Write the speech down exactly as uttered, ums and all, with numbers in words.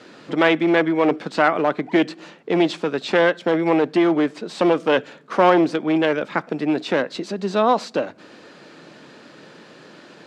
Maybe, maybe want to put out like a good image for the church. Maybe want to deal with some of the crimes that we know that have happened in the church. It's a disaster.